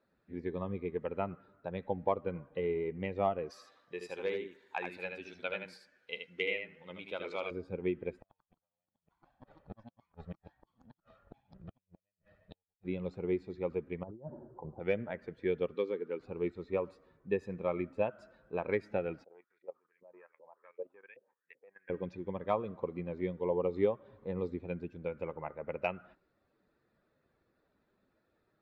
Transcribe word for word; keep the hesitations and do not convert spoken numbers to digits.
d'activitat econòmica i que, per tant, també comporten eh, més hores de servei a diferents ajuntaments, eh, veient una mica les hores de servei prestades. En els serveis socials de primària, com sabem, a excepció de Tortosa, que té els serveis socials descentralitzats, la resta dels serveis socials de primària de la comarca del Baix Ebre depenen del Consell Comarcal en coordinació i en col·laboració en els diferents ajuntaments de la comarca. Per tant,